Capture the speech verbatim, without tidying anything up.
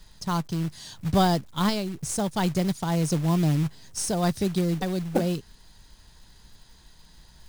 talking, but I self-identify as a woman, so I figured I would wait.